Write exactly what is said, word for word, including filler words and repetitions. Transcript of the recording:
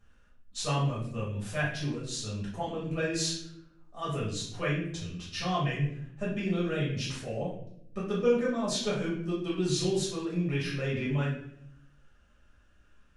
some of them fatuous and commonplace, others quaint and charming, had been arranged for, but the burgomaster hoped that the resourceful English lady might